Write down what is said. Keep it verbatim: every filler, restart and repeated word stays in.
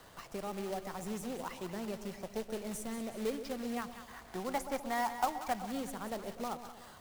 واحترام وتعزيز وحماية حقوق الإنسان للجميع دون استثناء أو تمييز على الإطلاق،